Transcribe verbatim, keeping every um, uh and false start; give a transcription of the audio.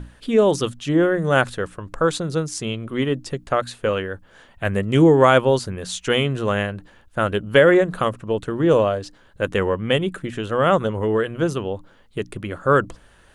Peals of jeering laughter from persons unseen greeted TikTok's failure, and the new arrivals in this strange land found it very uncomfortable to realize that there were many creatures around them who were invisible, yet could be heard.